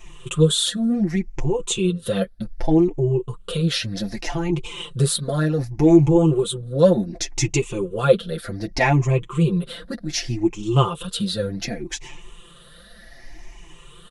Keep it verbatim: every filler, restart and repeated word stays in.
It was soon reported that upon all occasions of the kind, the smile of Bon-Bon was wont to differ widely from the downright grin with which he would laugh at his own jokes.